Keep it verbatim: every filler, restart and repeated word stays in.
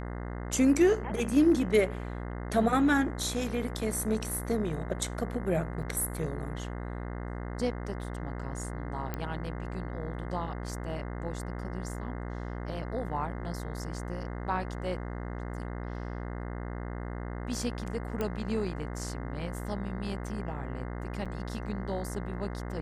Çünkü dediğim gibi tamamen şeyleri kesmek istemiyor. Açık kapı bırakmak istiyorlar. Cepte tutmak aslında. Yani bir gün oldu da işte boşta kalırsam e, o var. Nasıl olsa işte belki de bir şekilde kurabiliyor iletişimi. Samimiyeti ilerlettik. Hani iki günde olsa bir vakit